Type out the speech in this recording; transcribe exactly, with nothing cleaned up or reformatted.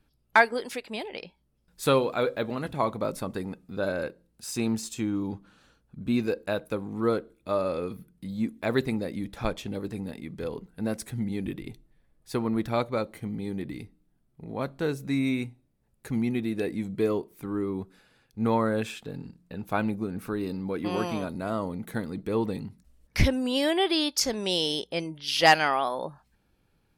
our gluten-free community. So I, I want to talk about something that seems to be the, at the root of you, everything that you touch and everything that you build, and that's community. So when we talk about community, what does the community that you've built through Nourished and, and Find Me Gluten-Free and what you're mm. working on now and currently building? Community to me in general